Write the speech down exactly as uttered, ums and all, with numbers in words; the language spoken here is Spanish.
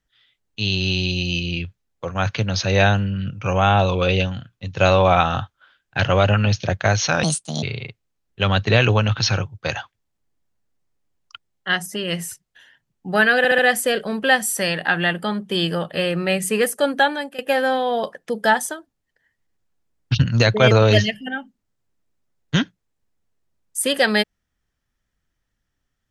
y por más que nos hayan robado o hayan entrado a, a robar a nuestra casa, Este, eh, lo material, lo bueno es que se recupera. Así es. Bueno, Gra- Graciel, un placer hablar contigo. Eh, ¿me sigues contando en qué quedó tu caso De de tu acuerdo, es. teléfono? ¿Mm? Sí, que me